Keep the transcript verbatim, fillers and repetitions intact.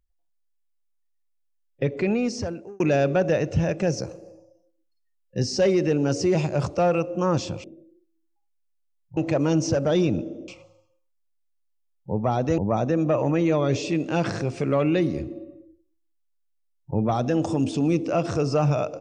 الكنيسة الأولى بدأت هكذا. السيد المسيح اختار اتناشر وكمان سبعين وبعدين وبعدين بقوا مية وعشرين أخ في العلية، وبعدين خمسمائة أخ ظهر